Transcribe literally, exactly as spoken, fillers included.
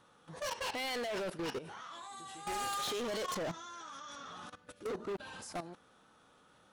And there goes Greedy. Did she hit it? She hit it too. So